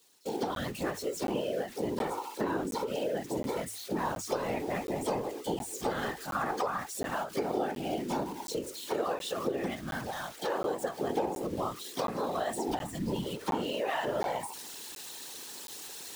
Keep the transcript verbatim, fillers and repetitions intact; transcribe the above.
One couches to be lifted, vows to be lifted, this vows, firecrackers in the east. My car walks out, door in, cheeks to your shoulder in my mouth. Fellas up against the wall, on the west, present, need, rattle this.